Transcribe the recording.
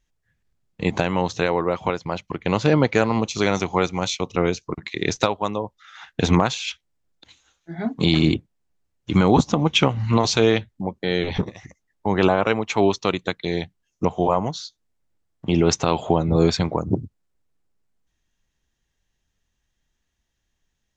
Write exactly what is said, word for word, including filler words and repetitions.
Y también me gustaría volver a jugar Smash porque no sé, me quedaron muchas ganas de jugar Smash otra vez porque he estado jugando Smash Ujú. y, y me gusta mucho. No sé, como que, como que le agarré mucho gusto ahorita que lo jugamos y lo he estado jugando de vez en cuando.